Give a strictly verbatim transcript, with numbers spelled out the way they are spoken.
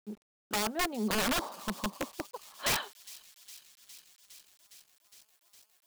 라면인가요?